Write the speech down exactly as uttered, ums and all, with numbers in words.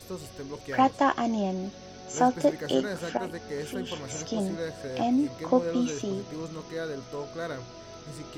estos estén bloqueados. Prata onion, salted egg fried fish skin, N C O P C. No queda del todo clara. Ni siquiera